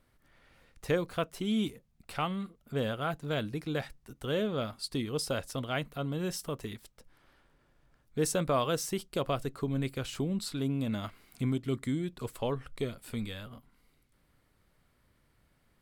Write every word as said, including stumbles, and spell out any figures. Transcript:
Teokrati kan være et veldig lettdrevet styresett, sånn rent administrativt. Hvis en bare er sikker på at kommunikasjonslinjene imellom Gud og folket fungerer.